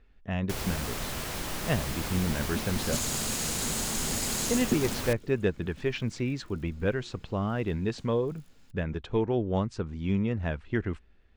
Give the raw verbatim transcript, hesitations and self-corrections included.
and its members, and between the members themselves. Can it be expected that the deficiencies would be better supplied in this mode than the total wants of the Union have heretofore